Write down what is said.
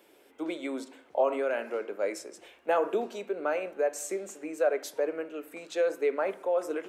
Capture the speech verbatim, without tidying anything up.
to be used on your Android devices. Now, do keep in mind that since these are experimental features, they might cause a little